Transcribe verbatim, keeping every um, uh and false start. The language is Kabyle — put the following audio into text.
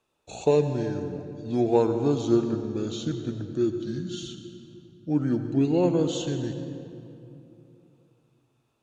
Axxam-iw d uɣerbaz alemmas i Ben Badis ur yewwiḍ ara sini.